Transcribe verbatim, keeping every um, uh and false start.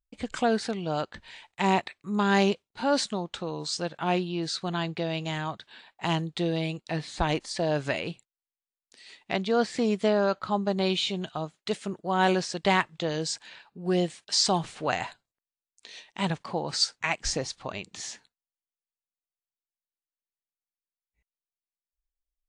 take a closer look at my personal tools that I use when I'm going out and doing a site survey. And you'll see there are a combination of different wireless adapters with software and, of course, access points.